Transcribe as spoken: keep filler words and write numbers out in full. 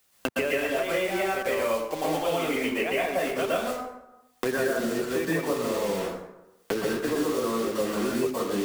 de la previa, pero ¿cómo, cómo lo viviste? ¿Te estás disfrutando? Mira, yo cuando...